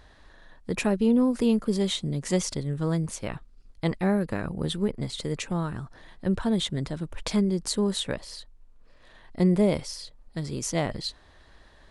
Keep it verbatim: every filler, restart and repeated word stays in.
The Tribunal of the Inquisition existed in Valencia, and Ergo was witness to the trial and punishment of a pretended sorceress. And this, as he says,